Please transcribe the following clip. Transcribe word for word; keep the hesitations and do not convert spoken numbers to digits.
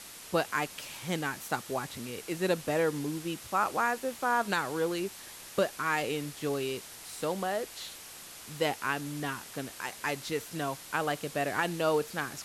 but I cannot stop watching it. Is it a better movie plot-wise than Five? Not really, but I enjoy it so much that I'm not gonna, I, I just know I like it better. I know it's not as